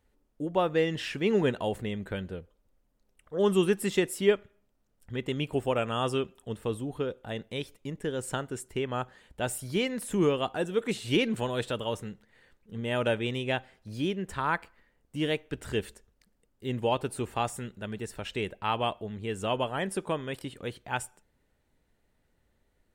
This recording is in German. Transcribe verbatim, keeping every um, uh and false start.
Oberwellenschwingungen aufnehmen könnte. Und so sitze ich jetzt hier mit dem Mikro vor der Nase und versuche ein echt interessantes Thema, das jeden Zuhörer, also wirklich jeden von euch da draußen, mehr oder weniger, jeden Tag direkt betrifft, in Worte zu fassen, damit ihr es versteht. Aber um hier sauber reinzukommen, möchte ich euch erst